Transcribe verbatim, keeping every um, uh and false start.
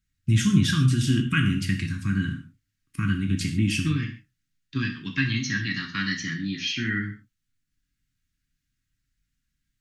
你说你上次是半年前给他发的发的那个简历是吗？对，对，我半年前给他发的简历是